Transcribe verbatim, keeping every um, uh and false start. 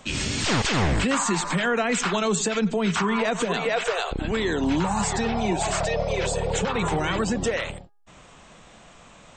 This is Paradise one oh seven point three F M. We're lost in music. twenty-four hours a day.